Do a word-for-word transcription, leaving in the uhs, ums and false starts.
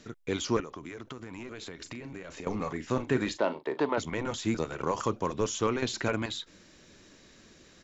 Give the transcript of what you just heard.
El suelo cubierto de nieve se extiende hacia un horizonte distante, más menos ido de rojo por dos soles carmes.